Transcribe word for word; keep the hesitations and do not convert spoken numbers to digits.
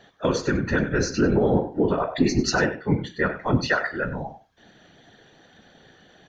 Aus dem Tempest Le Mans wurde ab diesem Zeitpunkt der Pontiac Le Mans.